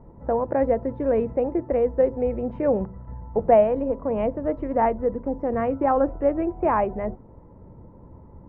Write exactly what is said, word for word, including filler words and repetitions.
o Projeto de Lei cento e três barra dois mil e vinte e um. O P L reconhece as atividades educacionais e aulas presenciais, né?